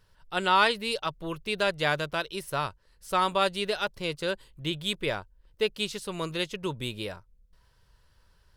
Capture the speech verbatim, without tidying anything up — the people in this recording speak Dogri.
अनाज दी आपूर्ति दा जैदातर हिस्सा संभाजी दे हत्थें च डिग्गी पेआ ते किश समुंदरै च डुब्बी गेआ।